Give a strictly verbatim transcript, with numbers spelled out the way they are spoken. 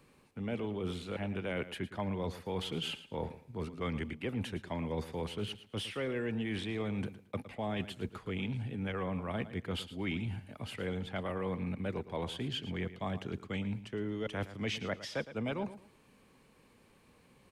The medal was handed out to Commonwealth forces, or was going to be given to the Commonwealth forces. Australia and New Zealand applied to the Queen in their own right, because we, Australians, have our own medal policies, and we applied to the Queen to, to have permission to accept the medal.